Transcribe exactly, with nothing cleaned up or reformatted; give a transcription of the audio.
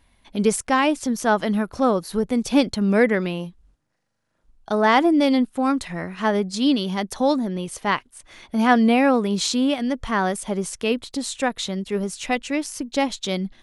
and disguised himself in her clothes with intent to murder me. Aladdin then informed her how the genie had told him these facts, and how narrowly she and the palace had escaped destruction through his treacherous suggestion